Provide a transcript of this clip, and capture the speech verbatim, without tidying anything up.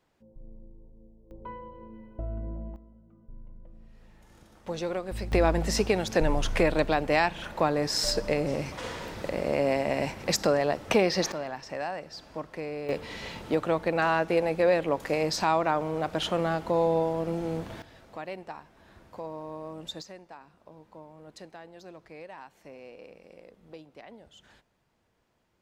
Pues yo creo que efectivamente sí que nos tenemos que replantear cuál es eh, eh, esto de la, qué es esto de las edades, porque yo creo que nada tiene que ver lo que es ahora una persona con cuarenta, con sesenta o con ochenta años de lo que era hace veinte años.